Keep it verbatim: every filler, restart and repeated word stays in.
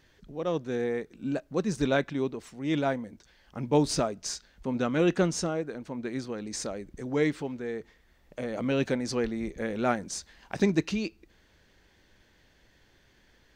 What are the, what is the likelihood of realignment on both sides, from the American side and from the Israeli side, away from the uh, American-Israeli uh, alliance? I think the key